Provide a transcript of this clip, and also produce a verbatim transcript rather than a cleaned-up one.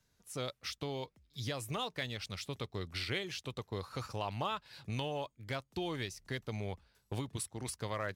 что я знал, конечно, что такое гжель, что такое хохлома, но готовясь к этому выпуску Русского радио